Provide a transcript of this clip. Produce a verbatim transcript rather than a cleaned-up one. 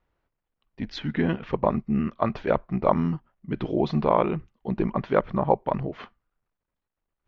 Die Züge verbanden Antwerpen-Dam mit Roosendaal und dem Antwerpener Hauptbahnhof.